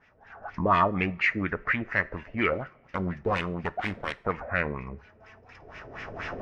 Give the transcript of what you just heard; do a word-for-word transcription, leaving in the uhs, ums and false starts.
Now make sure the prefect of here and then the prefect of hands.